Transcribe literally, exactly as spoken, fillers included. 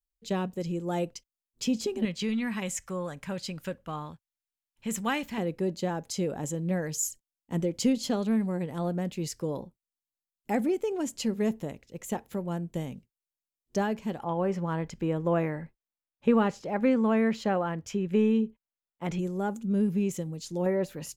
job that he liked, teaching in a junior high school and coaching football. His wife had a good job too as a nurse, and their two children were in elementary school. Everything was terrific except for one thing. Doug had always wanted to be a lawyer. He watched every lawyer show on T V, and he loved movies in which lawyers were